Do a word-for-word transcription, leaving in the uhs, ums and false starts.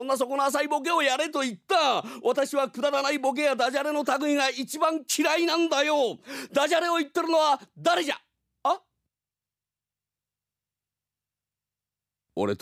そんなそこの浅いボケをやれと言った。私はくだらないボケやダジャレの類が一番嫌いなんだよ。ダジャレを言ってるのは誰じゃ？あ？俺と